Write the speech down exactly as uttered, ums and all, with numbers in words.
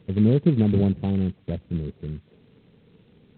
As America's number one finance destination,